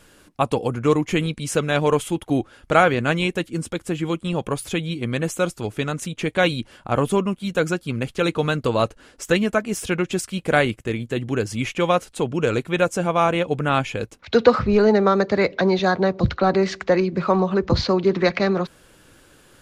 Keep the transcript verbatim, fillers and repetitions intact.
A to od doručení písemného rozsudku. Právě na něj teď Inspekce životního prostředí i Ministerstvo financí čekají a rozhodnutí tak zatím nechtěli komentovat. Stejně tak i Středočeský kraj, který teď bude zjišťovat, co bude likvidace havárie obnášet. V tuto chvíli nemáme tedy ani žádné podklady, z kterých bychom mohli posoudit, v jakém rozsahu